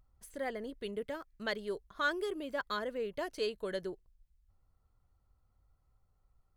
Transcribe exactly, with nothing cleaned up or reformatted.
వస్త్రాలని పిండుట మరియు హాంగర్ మీద ఆరవేయుట చేయకూడదు.